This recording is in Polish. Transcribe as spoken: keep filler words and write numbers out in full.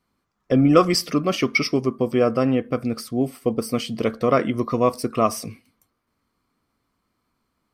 Emilowi z trudnością przyszło wypowiadanie pewnych słów w obecności dyrektora i wychowawcy klasy.